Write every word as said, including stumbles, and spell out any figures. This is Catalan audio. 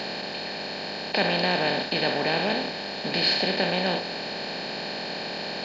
Caminaven i devoraven distretament el